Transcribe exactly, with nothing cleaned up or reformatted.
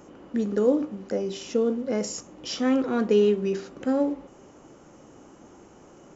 window that is shown as shine all day with pearl